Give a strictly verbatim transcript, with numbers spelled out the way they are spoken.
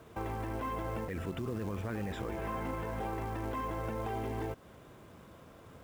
El futuro de Volkswagen es hoy.